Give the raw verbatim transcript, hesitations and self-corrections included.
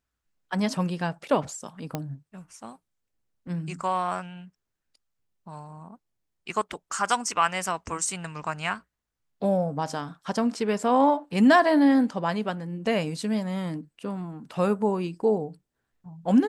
아니야, 전기가 필요 없어, 이거는. 필요 없어? 음. 이건, 어, 이것도 가정집 안에서 볼 수 있는 물건이야? 어, 맞아. 가정집에서 옛날에는 더 많이 봤는데 요즘에는 좀 덜 보이고 어. 없는